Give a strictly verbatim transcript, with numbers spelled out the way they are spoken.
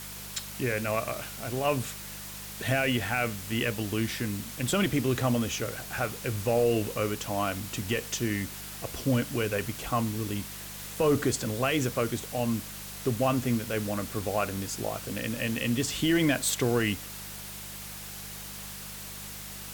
Yeah, no, I, I love how you have the evolution, and so many people who come on the show have evolved over time to get to a point where they become really focused and laser focused on the one thing that they want to provide in this life. And, and, and, and just hearing that story